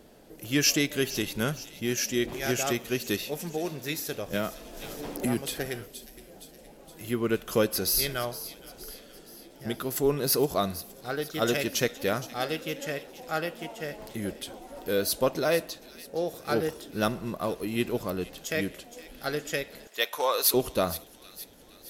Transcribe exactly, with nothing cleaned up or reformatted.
Hier stehe ich richtig, ne? Hier stehe ja, hier steh ich richtig. Auf dem Boden, siehst du doch. Ja. Da musst du hin. Hier, wo das Kreuz ist. Genau. Ja. Mikrofon ist auch an. Alles gecheckt. Alles gecheckt, ja? Alles gecheckt, alles gecheckt. Gut. Äh, Spotlight? Auch alles. Lampen, auch, geht auch alles. Check. Gut. Alle check. Der Chor ist auch da.